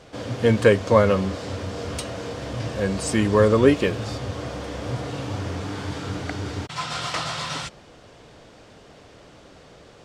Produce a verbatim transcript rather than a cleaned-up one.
intake plenum and see where the leak is.